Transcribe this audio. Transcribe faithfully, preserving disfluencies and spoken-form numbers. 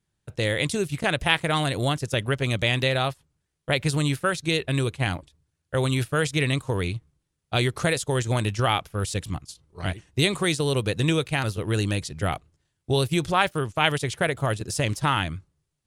there. And two, if you kind of pack it all in at once, it's like ripping a Band-Aid off, right? Because when you first get a new account or when you first get an inquiry, uh, your credit score is going to drop for six months. Right. right. The inquiry is a little bit. The new account is what really makes it drop. Well, if you apply for five or six credit cards at the same time,